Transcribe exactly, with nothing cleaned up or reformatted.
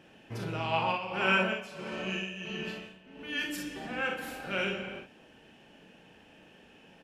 Tlamet mich mit Äpfeln.